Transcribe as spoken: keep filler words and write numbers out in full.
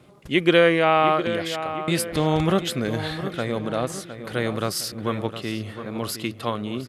Jegreja Jaszka. Jest to mroczny krajobraz, krajobraz głębokiej morskiej toni.